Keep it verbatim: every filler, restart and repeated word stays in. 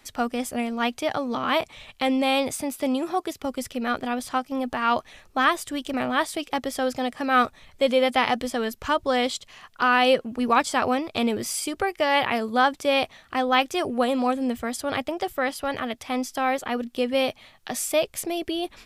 Pocus, and I liked it a lot. And then since the new Hocus Pocus came out that I was talking about last week, and my last week episode was going to come out the day that that episode was published, I we watched that one and it was super good. I loved it. I liked it way more than the first one. I think the first one out of ten stars, I would give it a six maybe,